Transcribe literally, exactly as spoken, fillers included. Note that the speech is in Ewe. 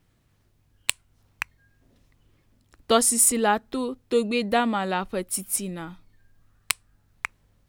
Tɔsisi la to togbɛ dama la ƒe titina.